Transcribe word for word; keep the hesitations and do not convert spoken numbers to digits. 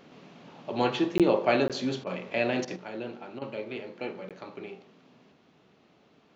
A majority of pilots used by airlines in Ireland are not directly employed by the company.